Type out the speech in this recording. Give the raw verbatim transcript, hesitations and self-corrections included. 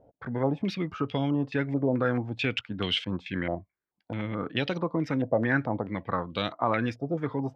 próbowaliśmy sobie przypomnieć, jak wyglądają wycieczki do Oświęcimia. E, Ja tak do końca nie pamiętam tak naprawdę, ale niestety wychodzę z